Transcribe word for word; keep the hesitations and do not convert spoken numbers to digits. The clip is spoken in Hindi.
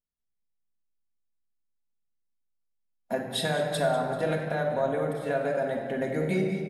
अच्छा अच्छा, मुझे लगता है बॉलीवुड से ज्यादा कनेक्टेड है, क्योंकि